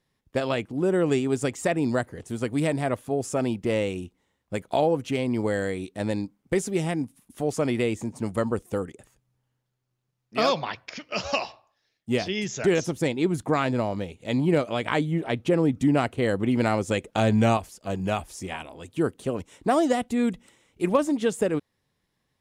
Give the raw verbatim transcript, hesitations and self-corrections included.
that like literally it was like setting records. It was like we hadn't had a full sunny day like all of January, and then basically we hadn't full sunny day since November thirtieth. Yep. Oh my God. Yeah, Jesus. Dude, that's what I'm saying. It was grinding on me. And, you know, like, I I generally do not care, but even I was like, enough, enough, Seattle. Like, you're killing me. Not only that, dude, it wasn't just that it was